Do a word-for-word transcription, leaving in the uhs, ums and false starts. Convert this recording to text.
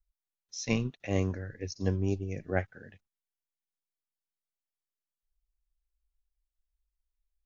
Saint Anger is an immediate record.